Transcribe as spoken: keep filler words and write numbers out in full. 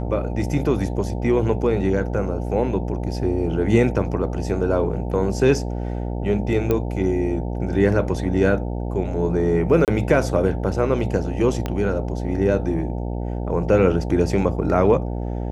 va- distintos dispositivos no pueden llegar tan al fondo porque se revientan por la presión del agua. Entonces, yo entiendo que tendrías la posibilidad como de, bueno, en mi caso, a ver, pasando a mi caso, yo si tuviera la posibilidad de aguantar la respiración bajo el agua,